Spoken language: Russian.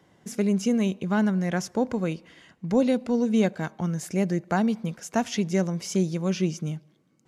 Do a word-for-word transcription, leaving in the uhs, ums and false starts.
С Валентиной Ивановной Распоповой более полувека он исследует памятник, ставший делом всей его жизни.